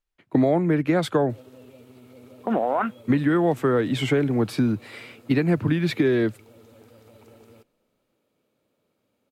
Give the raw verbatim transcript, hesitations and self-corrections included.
Godmorgen, Mette Gjerskov. Godmorgen. Miljøordfører i Socialdemokratiet. I den her politiske